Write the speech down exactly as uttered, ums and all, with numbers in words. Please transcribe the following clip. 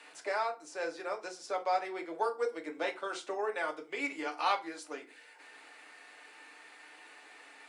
scout that says, you know, this is somebody we can work with, we can make her story. Now, the media, obviously,